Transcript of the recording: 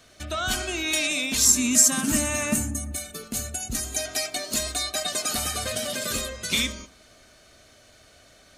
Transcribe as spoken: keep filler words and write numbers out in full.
Τον μίσησανε